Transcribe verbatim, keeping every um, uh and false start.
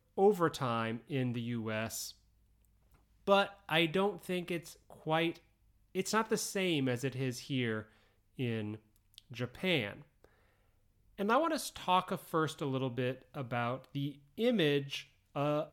overtime in the U S, but I don't think it's quite, it's not the same as it is here in Japan. And I want to talk first a little bit about the image uh,